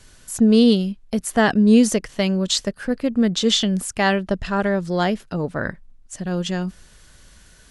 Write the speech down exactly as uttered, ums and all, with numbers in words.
It's me. It's that music thing which the crooked magician scattered the powder of life over, said Ojo.